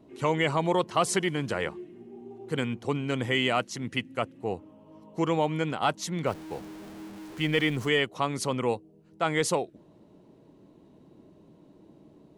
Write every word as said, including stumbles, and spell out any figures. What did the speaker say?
경외함으로 다스리는 자여, 그는 돋는 해의 아침 빛 같고 구름 없는 아침 같고 비 내린 후의 광선으로 땅에서